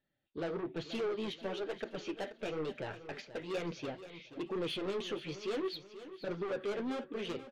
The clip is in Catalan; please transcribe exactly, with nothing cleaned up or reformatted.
L'agrupació disposa de capacitat tècnica, experiència i coneixements suficients per dur a terme projectes.